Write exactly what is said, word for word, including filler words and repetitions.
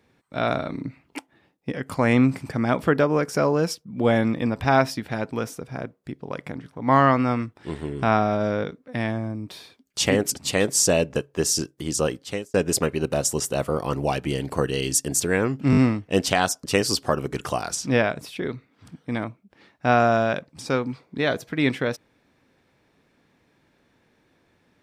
um, a claim can come out for a double X L list, when in the past you've had lists that had people like Kendrick Lamar on them. Mm-hmm. Uh, and Chance Chance said that this is, he's like, Chance said this might be the best list ever on Y B N Corday's Instagram. Mm-hmm. And Chance, Chance was part of a good class. Yeah, it's true. You know, uh, so yeah, it's pretty interesting.